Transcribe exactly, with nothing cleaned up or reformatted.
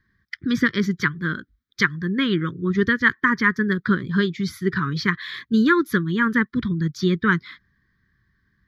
Mister S 讲的讲的内容，我觉得大家真的可以可以去思考一下，你要怎么样在不同的阶段